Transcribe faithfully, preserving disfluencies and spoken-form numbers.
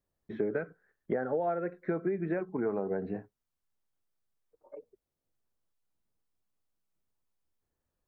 söyler. Yani o aradaki köprüyü güzel kuruyorlar bence.